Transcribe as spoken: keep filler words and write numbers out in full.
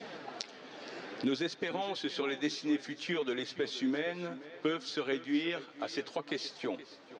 Nos espérances sur les destinées futures de l'espèce humaine peuvent se réduire à ces trois questions.